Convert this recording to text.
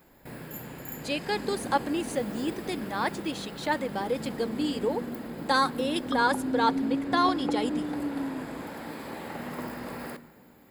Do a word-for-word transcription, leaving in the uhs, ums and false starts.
जेकर तुस अपनी संगीत ते नाच दी शिक्षा दे बारे च गंभीर ओ, तां एह् क्लास प्राथमिकता होनी चाहिदी।